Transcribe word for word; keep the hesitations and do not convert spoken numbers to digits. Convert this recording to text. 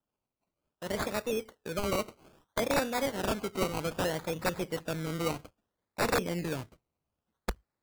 Horrexegatik, udalek, herri ondare garrantzitsuen bezala zaintzen zituzten mendiak, herri dendua.